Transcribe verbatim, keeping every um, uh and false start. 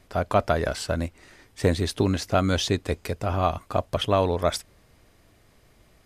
tai katajassa, niin sen siis tunnistaa myös sitten, ketä haa kappas laulurasta.